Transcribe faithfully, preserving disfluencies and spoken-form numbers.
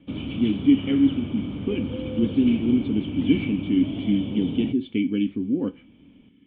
you know, did everything he could within the limits of his position to, to you know, get his state ready for war.